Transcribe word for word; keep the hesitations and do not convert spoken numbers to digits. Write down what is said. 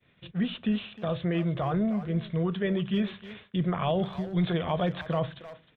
wichtig, dass wir eben dann, wenn es notwendig ist, eben auch unsere Arbeitskraft